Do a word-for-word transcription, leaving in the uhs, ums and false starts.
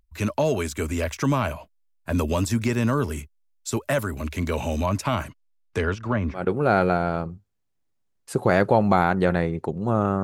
can always go the extra mile, and the ones who get in early so everyone can go home on time. There's Grainger. Mà đúng là là sức khỏe của ông bà dạo này cũng uh,